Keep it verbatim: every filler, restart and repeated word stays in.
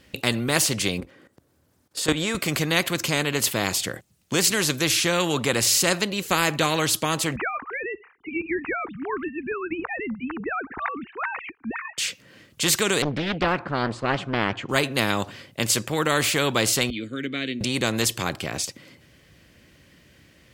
and messaging so you can connect with candidates faster. Listeners of this show will get a seventy-five dollars sponsored job credit to get your jobs more visibility at Indeed.com slash match. Just go to Indeed.com slash match right now and support our show by saying you heard about Indeed on this podcast.